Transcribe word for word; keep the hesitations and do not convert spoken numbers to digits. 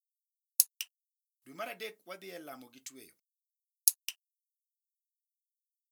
Dwe mar adek wadhi e lamo gi tweyo.